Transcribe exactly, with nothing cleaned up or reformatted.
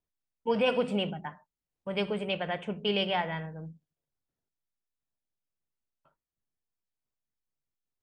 मुझे कुछ नहीं पता। मुझे कुछ नहीं पता, छुट्टी लेके आ जाना तुम।